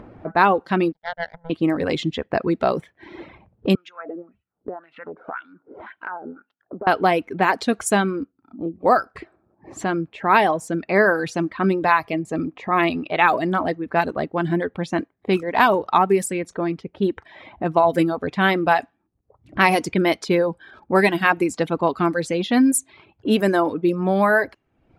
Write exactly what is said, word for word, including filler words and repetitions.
about coming together and making a relationship that we both enjoyed and benefited from. Um, but like that took some work, some trial, some error, some coming back and some trying it out. And not like we've got it like one hundred percent figured out. Obviously it's going to keep evolving over time, but I had to commit to, we're going to have these difficult conversations, even though it would be more